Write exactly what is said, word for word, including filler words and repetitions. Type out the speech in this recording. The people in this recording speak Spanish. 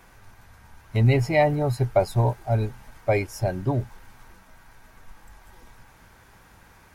En ese año se pasó al Paysandú.